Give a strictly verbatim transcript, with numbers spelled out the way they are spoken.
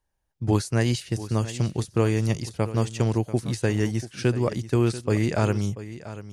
Błysnęli świetnością uzbrojenia i sprawnością ruchów Izajeli skrzydła i tyły swojej armii.